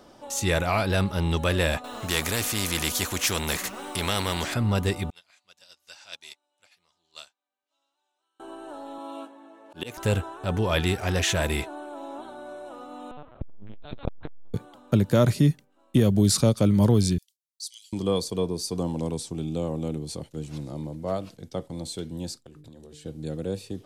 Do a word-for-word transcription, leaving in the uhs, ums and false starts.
Сияр А'лям ан-Нубаля, биографии великих ученых, имама Мухаммада ибн Ахмада ад-Дахаби, рахимахуллах. Лектор Абу Али аль-Ашари. Аль-Кархи и Абу Исхак аль-Марози. Итак, у нас сегодня несколько небольших биографий